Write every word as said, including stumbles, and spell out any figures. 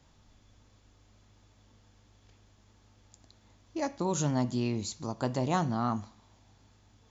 я тоже надеюсь благодаря нам